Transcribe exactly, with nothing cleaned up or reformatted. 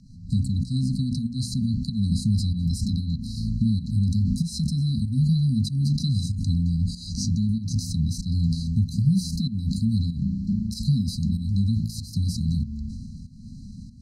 だから刑事系と同じ人ばっかりならそうじゃないんですけど、まあ、あの脱皮したてでお腹がめちゃめちゃキャーっていうのがすごい覚えてきてたんですけど、もうこの時点でかなり近いですよね。リラックスしてますよね。